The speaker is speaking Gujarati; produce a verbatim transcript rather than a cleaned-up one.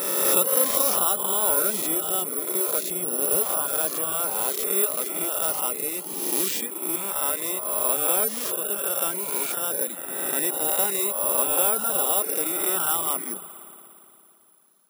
સત્તરસો સાતમાં ઔરંગઝેબના મૃત્યુ પછી મુઘલ સામ્રાજ્યમાં રાજકીય અસ્થિરતા સાથે ખુરશીદ કુલી ખાને બંગાળની સ્વતંત્રતાની ઘોષણા કરી અને પોતાને બંગાળના નવાબ તરીકે નામ આપ્યું.